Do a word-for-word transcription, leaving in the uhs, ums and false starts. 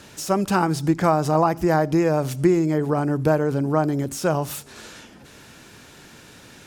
Sometimes because I like the idea of being a runner better than running itself.